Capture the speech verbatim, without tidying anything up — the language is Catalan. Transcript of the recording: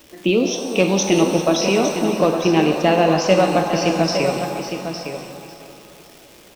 Actius que busquen ocupació un cop finalitzada la seva participació.